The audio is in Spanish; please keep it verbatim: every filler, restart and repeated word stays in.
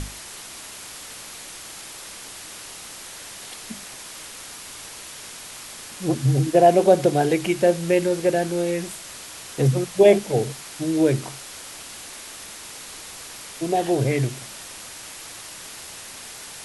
Un un grano, cuanto más le quitas, menos grano es. Es un hueco, un hueco, un agujero.